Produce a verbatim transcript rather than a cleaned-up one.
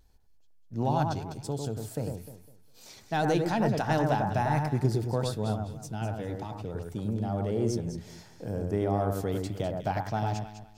logic, it's also faith. Now, they kind of dial that back because, of course, well, it's not a very popular theme nowadays, and uh, they are afraid to get backlash.